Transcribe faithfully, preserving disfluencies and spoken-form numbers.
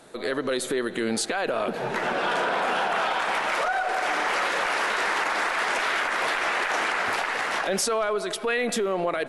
Everybody's favorite goon, Skydog. And so I was explaining to him what I'd